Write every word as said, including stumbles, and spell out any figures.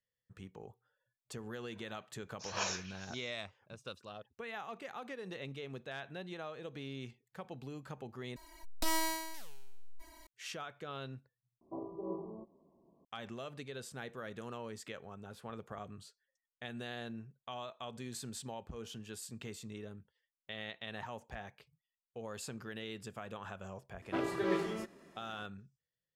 people to really get up to a couple hundred in that. Yeah, that stuff's loud. But yeah, I'll get I'll get into endgame with that, and then you know it'll be a couple blue, couple green. Shotgun. I'd love to get a sniper. I don't always get one. That's one of the problems. And then I'll I'll do some small potions just in case you need them, and, and a health pack or some grenades if I don't have a health pack. Um,